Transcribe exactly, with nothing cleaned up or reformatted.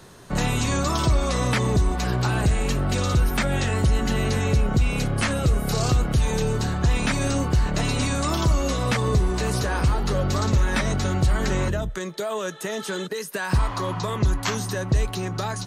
And throw attention. This that hot girl bummer two-step, they can't box.